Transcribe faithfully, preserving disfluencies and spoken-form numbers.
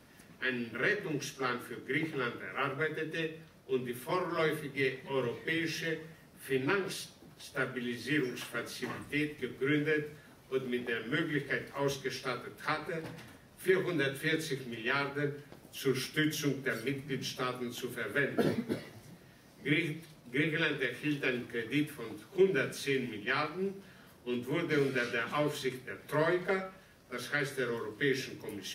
einen Rettungsplan für Griechenland erarbeitete und die vorläufige europäische Finanzstabilisierungsfazilität gegründet und mit der Möglichkeit ausgestattet hatte, vierhundertvierzig Milliarden zur Stützung der Mitgliedstaaten zu verwenden. Griechenland erhielt einen Kredit von hundertzehn Milliarden und wurde unter der Aufsicht der Troika, das heißt der Europäischen Kommission,